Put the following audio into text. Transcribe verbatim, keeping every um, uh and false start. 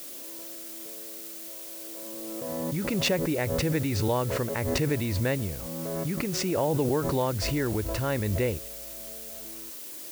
You can check the activities log from Activities menu. You can see all the work logs here with time and date.